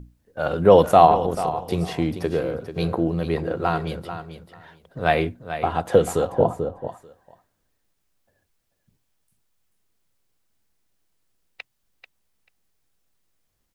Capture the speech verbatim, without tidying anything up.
呃肉燥或什么进去这个名古屋那边的拉面来把它特色化。